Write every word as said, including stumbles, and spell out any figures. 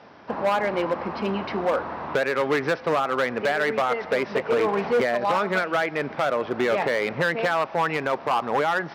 water and they will continue to work. But it'll resist a lot of rain. The it'll battery box basically, yeah, as long as you're not riding in puddles, you'll be okay. Yes. And here in okay. California, no problem. We are in